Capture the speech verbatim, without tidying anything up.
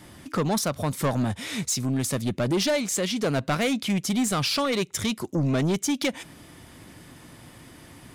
commence à prendre forme. Si vous ne le saviez pas déjà, il s'agit d'un appareil qui utilise un champ électrique ou magnétique